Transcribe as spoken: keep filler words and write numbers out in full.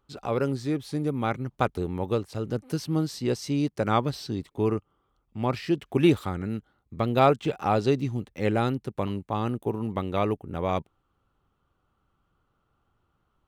اورنگ زیب سٕنٛدِ مرنہٕ پتہٕ مغل سلطنتس منٛز سیٲسی تناوس سۭتۍ کوٚر مرشد قلی خانن بنگالٕچہِ آزٲدی ہُنٛد اعلان تہٕ پنُن پان کوٚرُن بنگالُک نواب۔